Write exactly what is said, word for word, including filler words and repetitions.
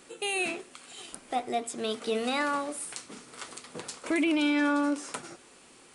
But let's make your nails. Pretty nails.